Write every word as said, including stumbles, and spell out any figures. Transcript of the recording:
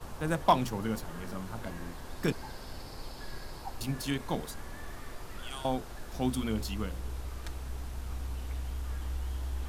但在棒球这个产业上，他感觉更已经机会够少，你要 hold 住那个机会。